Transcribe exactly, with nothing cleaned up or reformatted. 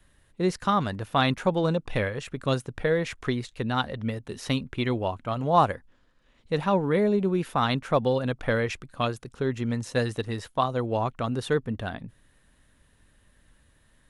It is common to find trouble in a parish because the parish priest cannot admit that Saint Peter walked on water. Yet how rarely do we find trouble in a parish because the clergyman says that his father walked on the Serpentine?